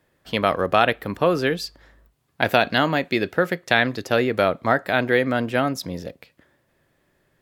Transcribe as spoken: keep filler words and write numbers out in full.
Talking about robotic composers, I thought now might be the perfect time to tell you about Marc-André Mongeon's music.